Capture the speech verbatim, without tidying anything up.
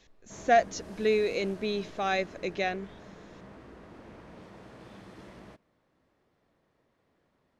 Set blue in B five again.